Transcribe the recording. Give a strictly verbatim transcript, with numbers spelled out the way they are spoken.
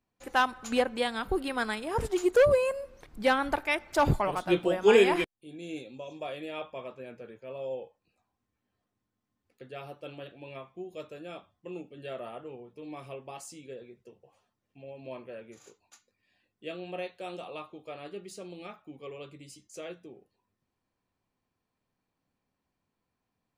kita biar dia ngaku gimana ya harus digituin, jangan terkecoh kalau kata gue ya. Ini mbak-mbak ini apa katanya tadi, kalau kejahatan banyak mengaku katanya penuh penjara. Aduh, itu mahal basi kayak gitu, omongan kayak gitu. Yang mereka nggak lakukan aja bisa mengaku kalau lagi disiksa itu.